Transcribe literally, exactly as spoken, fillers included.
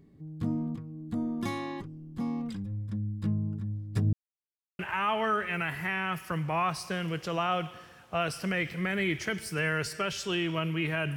An hour and a half from Boston, which allowed us to make many trips there, especially when we had